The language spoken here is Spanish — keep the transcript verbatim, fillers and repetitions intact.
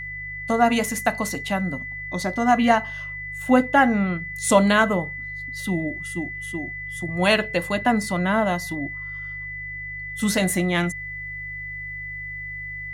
todavía se está cosechando. O sea, todavía fue tan sonado su, su, su, su muerte, fue tan sonada su, sus enseñanzas.